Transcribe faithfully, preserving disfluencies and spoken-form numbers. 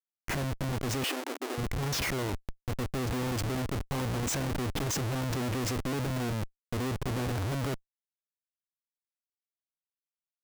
Come from a position of being Castro, but the first war is being prepared by Senator Jesse Helms and Joseph Lieberman, that would provide a hundred